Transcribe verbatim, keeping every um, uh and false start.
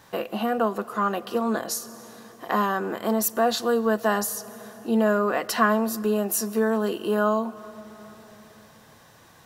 handle the chronic illness. Um, and especially with us, you know, at times being severely ill,